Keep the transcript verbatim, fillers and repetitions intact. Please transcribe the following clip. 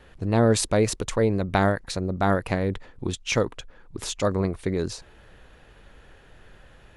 The narrow space between the barracks and the barricade was choked with struggling figures.